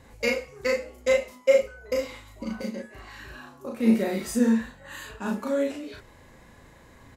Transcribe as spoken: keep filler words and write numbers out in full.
Eh, eh, eh, eh, eh. Okay guys, uh, I'm currently